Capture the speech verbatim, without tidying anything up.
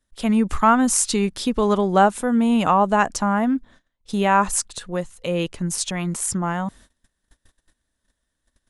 Can you promise to keep a little love for me all that time?" he asked with a constrained smile.